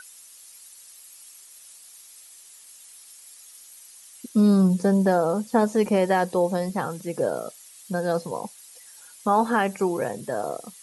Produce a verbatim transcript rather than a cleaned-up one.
嗯，真的，下次可以再多分享这个那叫什么毛孩主人的